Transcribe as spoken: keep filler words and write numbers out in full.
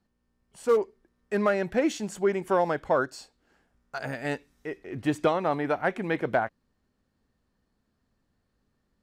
So in my impatience waiting for all my parts, and it, it just dawned on me that I can make a back